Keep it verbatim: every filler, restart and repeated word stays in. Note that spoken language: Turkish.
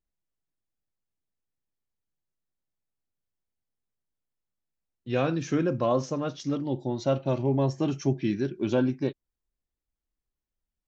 Yani şöyle, bazı sanatçıların o konser performansları çok iyidir. Özellikle